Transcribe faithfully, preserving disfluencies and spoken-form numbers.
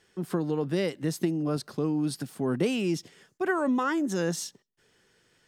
for a little bit. This thing was closed for days, but it reminds us